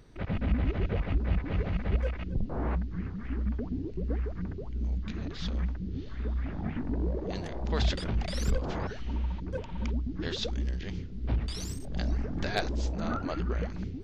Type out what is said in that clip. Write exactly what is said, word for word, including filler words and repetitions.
Okay, so, and of course they're going to go up here. There's some energy, and that's not Mother Brain.